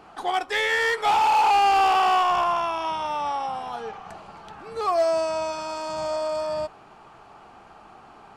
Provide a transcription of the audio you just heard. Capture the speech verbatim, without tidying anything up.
¡Juan Martín! ¡Gol! ¡Gol!